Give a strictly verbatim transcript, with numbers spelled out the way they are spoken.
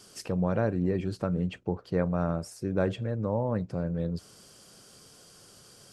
que eu moraria justamente porque é uma cidade menor, então é menos